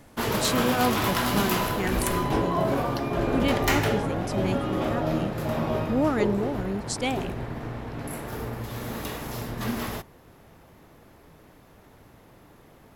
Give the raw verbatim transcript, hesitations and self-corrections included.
She loved the fun, handsome king, who did everything to make her happy, more and more each day.